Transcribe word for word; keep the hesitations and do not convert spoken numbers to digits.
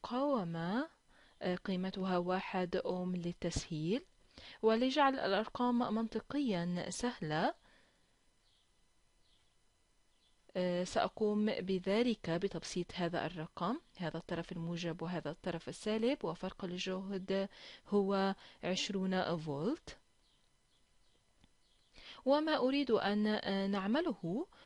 مقاومة قيمتها واحد أوم للتسهيل. ولجعل الأرقام منطقيا سهلة سأقوم بذلك بتبسيط هذا الرقم، هذا الطرف الموجب وهذا الطرف السالب، وفرق الجهد هو عشرون فولت. وما أريد أن نعمله